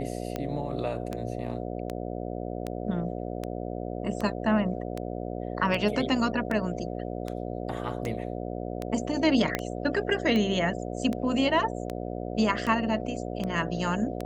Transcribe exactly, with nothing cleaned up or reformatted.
muchísimo la atención. Mm, exactamente. A ver, yo te tengo otra preguntita. Ajá, dime. Este es de viajes. ¿Tú qué preferirías? Si pudieras viajar gratis en avión